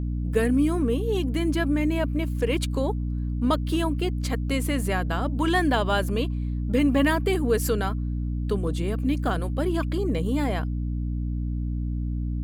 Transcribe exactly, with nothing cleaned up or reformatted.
گرمیوں میں ایک دن جب میں نے اپنے فریج کو مکھیوں کے چھتے سے زیادہ بلند آواز میں بھنبھناتے ہوئے سنا تو مجھے اپنے کانوں پر یقین نہیں آیا!